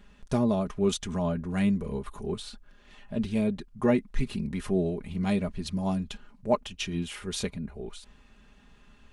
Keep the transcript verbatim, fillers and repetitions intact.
Starlight was to ride Rainbow, of course, and he had great picking before he made up his mind what to choose for a second horse.